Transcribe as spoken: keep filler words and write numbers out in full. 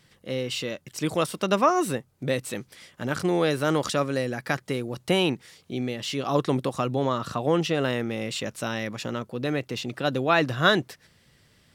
שהצליחו לעשות את הדבר הזה בעצם. אנחנו הזנו עכשיו ללהקת וואטיין עם השיר Outlaw מתוך האלבום האחרון שלהם שיצא בשנה הקודמת, שנקרא The Wild Hunt.